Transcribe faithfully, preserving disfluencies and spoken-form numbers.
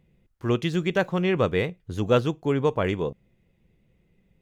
প্ৰতিযোগিতাখনিৰ বাবে যোগাযোগ কৰিব পাৰিব